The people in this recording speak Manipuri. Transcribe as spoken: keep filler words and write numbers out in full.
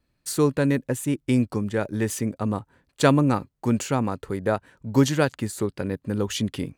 ꯁꯨꯜꯇꯥꯅꯦꯠ ꯑꯁꯤ ꯏꯪ ꯀꯨꯝꯖꯥ ꯂꯤꯁꯤꯡ ꯑꯃ ꯆꯝꯉꯥ ꯀꯨꯟꯊ꯭ꯔꯥ ꯃꯥꯊꯣꯏꯗ ꯒꯨꯖꯔꯥꯠꯀꯤ ꯁꯨꯜꯇꯥꯅꯦꯠꯅ ꯂꯧꯁꯤꯟꯈꯤ꯫